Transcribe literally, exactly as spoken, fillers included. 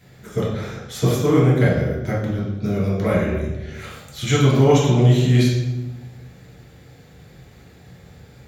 Со встроенной камерой. Так будет, наверное, правильней. С учетом того, что у них есть